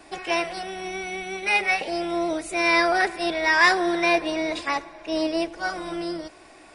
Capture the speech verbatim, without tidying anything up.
من نبأ موسى وفرعون بالحق لقوم